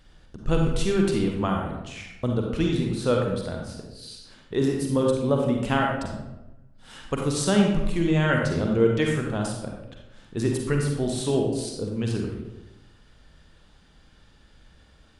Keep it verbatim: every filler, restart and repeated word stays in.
The perpetuity of marriage, under pleasing circumstances, is its most lovely character, but the same peculiarity under a different aspect is its principal source of misery.